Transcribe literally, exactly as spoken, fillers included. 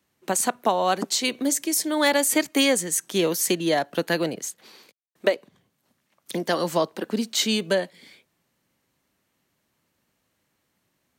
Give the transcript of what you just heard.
passaporte, mas que isso não era certezas que eu seria a protagonista. Bem, então eu volto para Curitiba.